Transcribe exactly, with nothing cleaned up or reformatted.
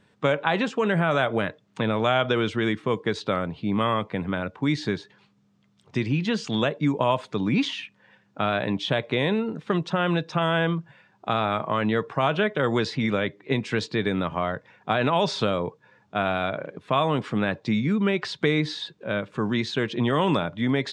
But I just wonder how that went. In a lab that was really focused on hem-onc and hematopoiesis, did he just let you off the leash uh, and check in from time to time uh, on your project, or was he like interested in the heart? Uh, and also, uh, following from that, do you make space uh, for research in your own lab? Do you make